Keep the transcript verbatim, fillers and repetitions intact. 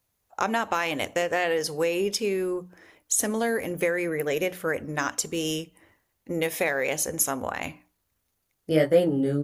I'm not buying it. That that is way too similar and very related for it not to be nefarious in some way. Yeah, they knew